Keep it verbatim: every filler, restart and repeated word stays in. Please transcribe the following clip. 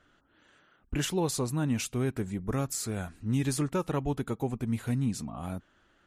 Пришло осознание, что эта вибрация не результат работы какого-то механизма, а